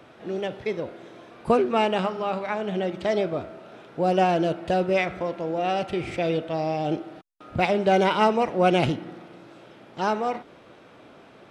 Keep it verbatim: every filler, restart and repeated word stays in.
ننفذه، كل ما نهى الله عنه نجتنبه، ولا نتبع خطوات الشيطان. فعندنا أمر ونهي. أمر